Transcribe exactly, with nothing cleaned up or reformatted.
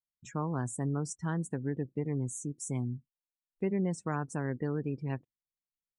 control us, and most times the root of bitterness seeps in. Bitterness robs our ability to have